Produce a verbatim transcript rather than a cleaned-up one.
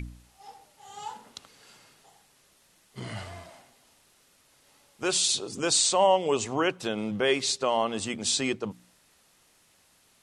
This, this song was written based on, as you can see at the